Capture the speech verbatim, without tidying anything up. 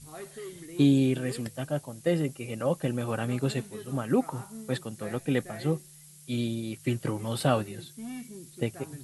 Y resulta que acontece que no, que el mejor amigo se puso maluco, pues con todo lo que le pasó, y filtró unos audios. ¿De que